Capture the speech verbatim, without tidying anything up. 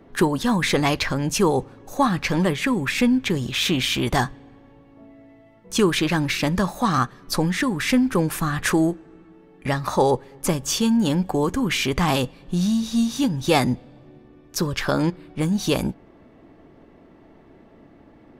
主要是来成就化成了肉身这一事实的，就是让神的话从肉身中发出，然后在千年国度时代一一应验，做成人眼